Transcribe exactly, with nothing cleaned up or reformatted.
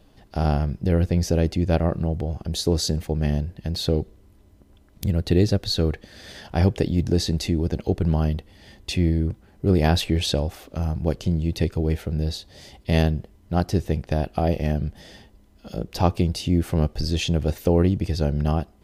Um, there are things that I do that aren't noble. I'm still a sinful man. And so, you know, today's episode, I hope that you'd listen to with an open mind to really ask yourself, um, what can you take away from this? And not to think that I am uh, talking to you from a position of authority, because I'm not.